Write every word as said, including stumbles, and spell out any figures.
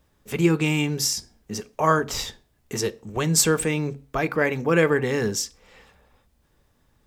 video games? Is it art? Is it windsurfing, bike riding, whatever it is?